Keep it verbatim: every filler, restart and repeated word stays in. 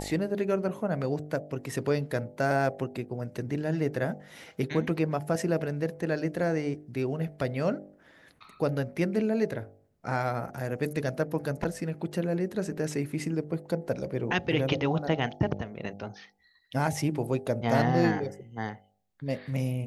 canciones de Ricardo Arjona me gusta porque se pueden cantar, porque como entendí las letras, ¿Mm? encuentro que es más fácil aprenderte la letra de, de un español cuando entiendes la letra. A, a de repente cantar por cantar sin escuchar la letra se te hace difícil después cantarla, pero Ah, pero es que Ricardo te gusta Arjona. cantar también, entonces. Ah, sí, pues voy cantando y voy Ya, haciendo- ya. me, me,